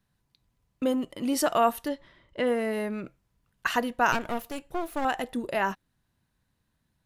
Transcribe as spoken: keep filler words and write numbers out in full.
Men lige så ofte øh, har dit barn ofte ikke brug for, at du er